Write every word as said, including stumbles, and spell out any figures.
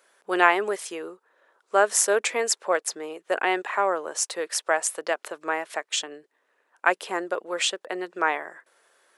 When I am with you, love so transports me that I am powerless to express the depth of my affection. I can but worship and admire.